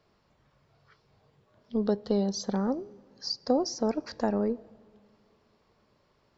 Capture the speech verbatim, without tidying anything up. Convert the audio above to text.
bts run сто сорок второй